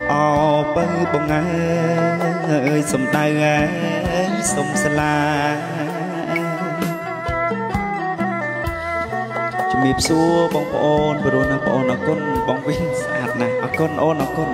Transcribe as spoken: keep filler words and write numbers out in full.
Ô bơ bông ơi sông đai sông xa la chụp xua bông ôn bờ rôn bông ôn con bông vinh sạt này con ôn con